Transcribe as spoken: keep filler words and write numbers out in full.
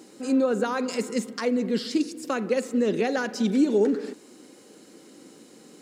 Ich kann Ihnen nur sagen, es ist eine geschichtsvergessene Relativierung.